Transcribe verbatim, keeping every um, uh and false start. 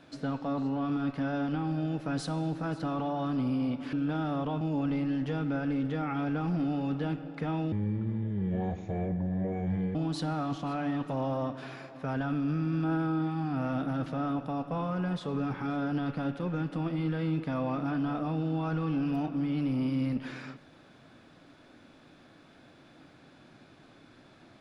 استقر مكانه فسوف تراني لا رب للجبل جعله دكا وخر موسى صعقا فلما أفاق قال سبحانك تبت إليك وأنا أول المؤمنين